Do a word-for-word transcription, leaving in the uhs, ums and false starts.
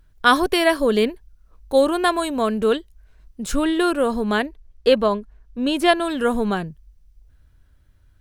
আহতেরা হলেন করুণাময়ী মণ্ডল, ঝুল্লুর রহমান এবং মিজানুল রহমান।